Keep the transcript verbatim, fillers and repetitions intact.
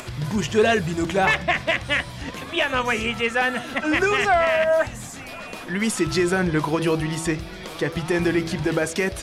Bouge de là, le binoclard. Bien envoyé, Jason. Loser. Lui, c'est Jason, le gros dur du lycée. Capitaine de l'équipe de basket,